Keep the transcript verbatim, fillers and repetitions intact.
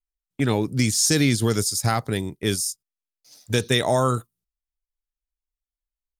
you know, these cities where this is happening is that they are